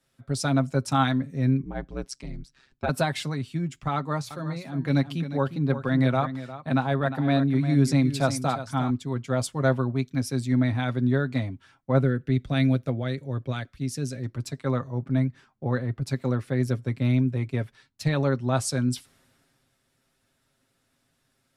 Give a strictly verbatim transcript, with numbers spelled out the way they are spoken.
percent of the time in my blitz games. That's actually huge progress for me. I'm going to keep working to bring it up, and I recommend you use aim chess dot com to address whatever weaknesses you may have in your game, whether it be playing with the white or black pieces, a particular opening or a particular phase of the game. They give tailored lessons